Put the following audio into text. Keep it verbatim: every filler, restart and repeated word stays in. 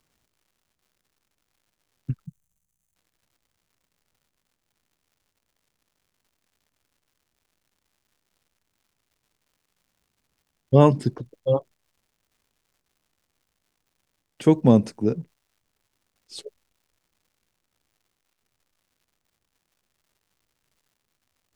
Mantıklı. Çok mantıklı.